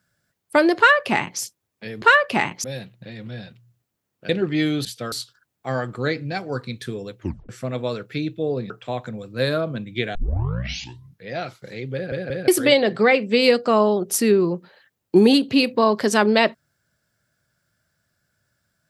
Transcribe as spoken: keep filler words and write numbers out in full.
from the podcast. Amen. Podcast. Amen. Amen. Interviews starts are a great networking tool. They put you in front of other people and you're talking with them and you get out. Yeah. Amen. Amen. It's great. Been a great vehicle to meet people because I've met